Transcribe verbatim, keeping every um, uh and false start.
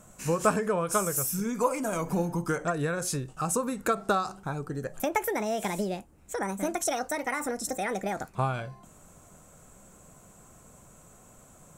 ボタンが分かんなかった。すごいのよ広告。あ、いやらしい。遊び方。はい、送りで選択すんだね。 A から D で。そうだね、選択肢がよっつあるからそのうちひとつ選んでくれよと。はい。